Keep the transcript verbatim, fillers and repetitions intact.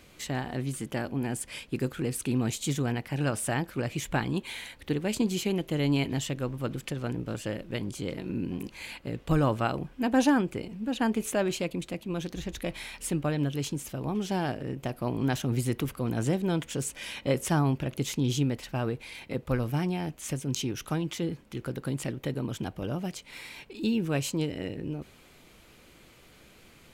Wizyta u nas Jego Królewskiej Mości Juana Carlosa, króla Hiszpanii, który właśnie dzisiaj na terenie naszego obwodu w Czerwonym Borze będzie mm, polował na bażanty. Bażanty stały się jakimś takim może troszeczkę symbolem Nadleśnictwa Łomża, taką naszą wizytówką na zewnątrz. Przez całą praktycznie zimę trwały polowania. Sezon się już kończy, tylko do końca lutego można polować i właśnie no,